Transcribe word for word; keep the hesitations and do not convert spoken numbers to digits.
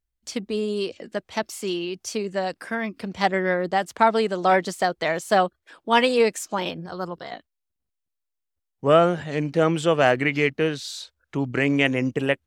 to be the Pepsi to the current competitor that's probably the largest out there. So why don't you explain a little bit? Well, in terms of aggregators, to bring an intellect